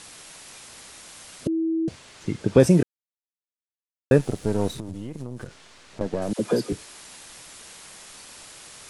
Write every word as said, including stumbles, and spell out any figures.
Sí, tú puedes ingresar dentro, pero subir nunca. O sea, ya no puedes subir.